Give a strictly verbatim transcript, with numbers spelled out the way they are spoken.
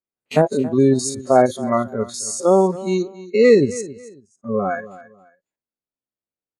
Captain Blue's surprised remark of, "So he is alive."